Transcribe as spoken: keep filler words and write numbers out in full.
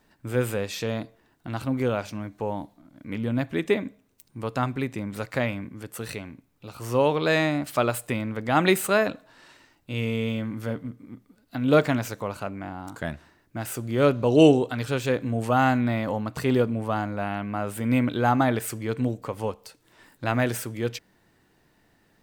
וזה שאנחנו גירשנו מפה מיליוני פליטים, ואותם פליטים זכאים וצריכים לחזור לפלסטין וגם לישראל. ואני לא אכנס לכל אחד מה... כן. מהסוגיות, ברור, אני חושב שמובן, או מתחיל להיות מובן למאזינים, למה אלה סוגיות מורכבות, למה אלה סוגיות ש...